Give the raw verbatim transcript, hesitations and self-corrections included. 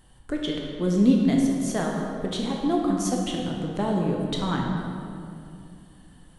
Bridget was neatness itself, but she had no conception of the value of time.